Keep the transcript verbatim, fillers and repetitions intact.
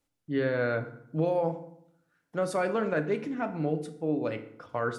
Yeah, well, no, so I learned that they can have multiple, like, car